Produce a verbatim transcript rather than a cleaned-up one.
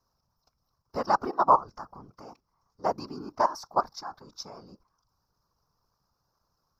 Per la prima volta con te la divinità ha squarciato i cieli.